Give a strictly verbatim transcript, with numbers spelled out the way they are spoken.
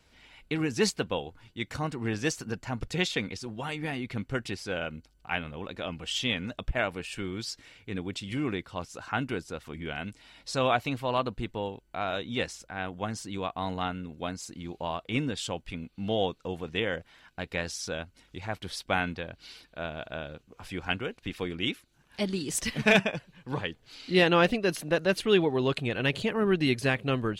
irresistible. You can't resist the temptation. It's one yuan you can purchase, um, I don't know, like a machine, a pair of shoes, you know, which usually costs hundreds of yuan. So I think for a lot of people, uh, yes, uh, once you are online, once you are in the shopping mall over there, I guess uh, you have to spend uh, uh, a few hundred before you leave. At least. Right. Yeah, no, I think that's that, that's really what we're looking at. And I can't remember the exact numbers,